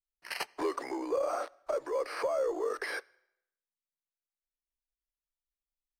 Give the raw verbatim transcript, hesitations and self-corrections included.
Look, Moolah, I brought fireworks.